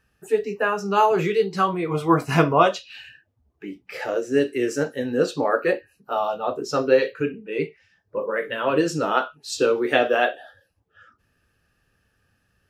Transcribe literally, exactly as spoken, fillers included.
fifty thousand dollars? You didn't tell me it was worth that much. Because it isn't in this market. Uh, not that someday it couldn't be, but right now it is not. So we have that